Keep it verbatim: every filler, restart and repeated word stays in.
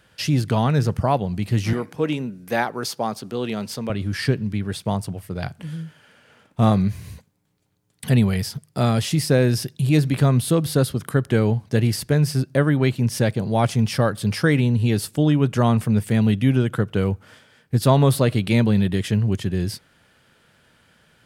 she's gone is a problem because you're putting that responsibility on somebody who shouldn't be responsible for that. Mm-hmm. Um. Anyways, uh, she says he has become so obsessed with crypto that he spends his every waking second watching charts and trading. He is fully withdrawn from the family due to the crypto. It's almost like a gambling addiction, which it is.